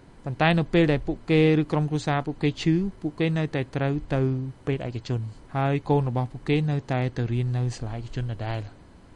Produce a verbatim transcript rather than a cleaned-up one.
ប៉ុន្តែនៅពេលដែលពួកគេឬក្រុមគ្រួសារពួកគេឈឺពួកគេនៅតែត្រូវទៅពេទ្យឯកជនហើយកូនរបស់ពួកគេនៅតែទៅរៀននៅសាលាឯកជនដដែល